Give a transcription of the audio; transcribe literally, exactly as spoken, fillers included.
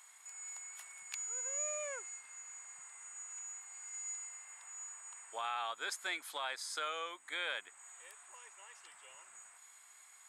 Wow, this thing flies so good. It flies nicely, John.